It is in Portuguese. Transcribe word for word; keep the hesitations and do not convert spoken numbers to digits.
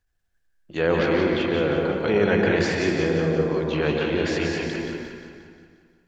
E aí eu vi o dia, acompanhei, né, crescer, né, no dia a dia, assim,